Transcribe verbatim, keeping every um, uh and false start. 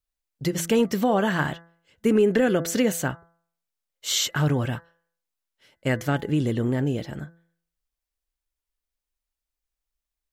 Du ska inte vara här. Det är min bröllopsresa. Shh, Aurora. Edvard ville lugna ner henne.